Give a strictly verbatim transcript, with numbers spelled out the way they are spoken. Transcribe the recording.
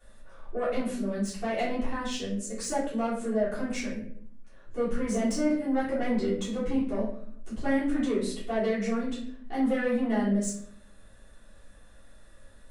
or influenced by any passions except love for their country. They presented and recommended to the people the plan produced by their joint and very unanimous